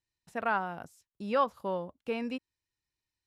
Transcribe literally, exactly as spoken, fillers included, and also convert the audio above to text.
cerradas. Y ojo, Kendi